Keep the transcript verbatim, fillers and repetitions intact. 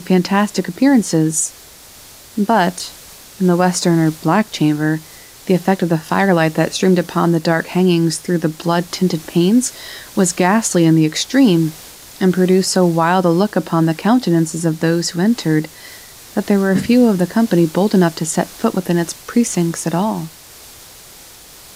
fantastic appearances. But, in the western or black chamber, the effect of the firelight that streamed upon the dark hangings through the blood-tinted panes was ghastly in the extreme, and produced so wild a look upon the countenances of those who entered, that there were few of the company bold enough to set foot within its precincts at all.